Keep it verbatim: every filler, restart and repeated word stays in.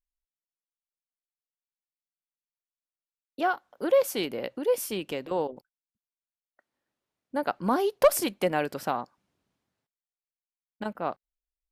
いや、嬉しいで、嬉しいけど、なんか毎年ってなるとさ、なんか